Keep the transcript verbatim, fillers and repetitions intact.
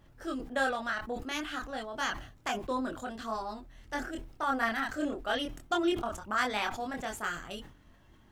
คือเดินลงมาปุ๊บแม่ทักเลยว่าแบบแต่งตัวเหมือนคนท้องแต่คือตอนนั้นอะคือหนูก็รีบต้องรีบออกจากบ้านแล้วเพราะมันจะสาย